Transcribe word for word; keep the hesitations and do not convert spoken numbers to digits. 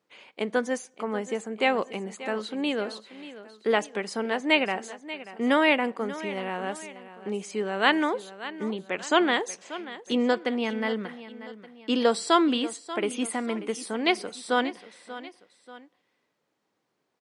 Entonces, como decía Santiago, en Estados Unidos, las personas negras no eran consideradas ni ciudadanos, ni personas, y no tenían alma. Y los zombies precisamente son eso, son